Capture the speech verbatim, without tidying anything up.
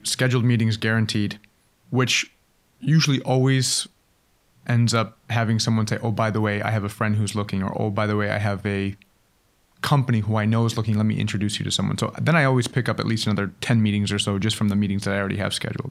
scheduled meetings guaranteed, which usually always ends up having someone say, oh, by the way, I have a friend who's looking, or, oh, by the way, I have a company who I know is looking, let me introduce you to someone. So then I always pick up at least another ten meetings or so just from the meetings that I already have scheduled.